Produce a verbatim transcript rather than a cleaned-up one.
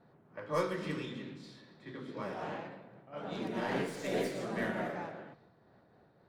I pledge allegiance to the flag of the United States of America